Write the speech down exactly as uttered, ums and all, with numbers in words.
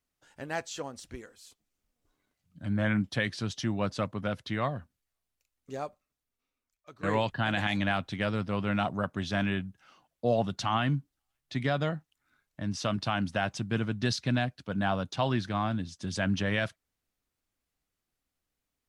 and that's Shawn Spears. And then it takes us to what's up with F T R. Yep. Agreed. They're all kind of hanging out together, though they're not represented all the time together. And sometimes that's a bit of a disconnect. But now that Tully's gone, is does M J F